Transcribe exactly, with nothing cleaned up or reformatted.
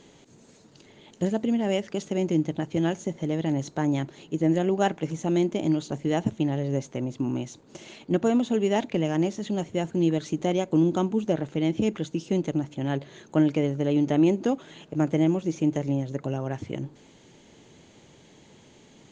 Es la primera vez que este evento internacional se celebra en España y tendrá lugar precisamente en nuestra ciudad a finales de este mismo mes. No podemos olvidar que Leganés es una ciudad universitaria con un campus de referencia y prestigio internacional, con el que desde el Ayuntamiento mantenemos distintas líneas de colaboración.